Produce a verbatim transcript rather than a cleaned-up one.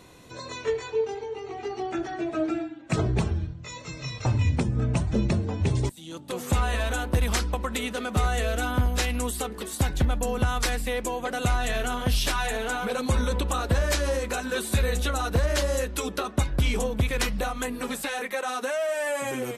तो फायर तेरी हॉट पपड़ी दा मैं बायर मैनू सब कुछ सच मैं बोला वैसे वो बड़ा लायर शायर मेरा मुल्ल तू पा दे गल सिरे चढ़ा दे तू तो पक्की होगी कनेडा मैनू भी सैर करा दे।